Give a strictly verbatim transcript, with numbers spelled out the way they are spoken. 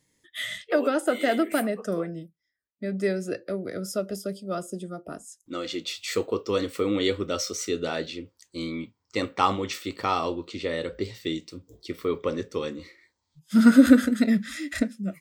Eu gosto até do panetone. Meu Deus, eu, eu sou a pessoa que gosta de uva passa. Não, gente, chocotone foi um erro da sociedade em tentar modificar algo que já era perfeito, que foi o panetone. Não.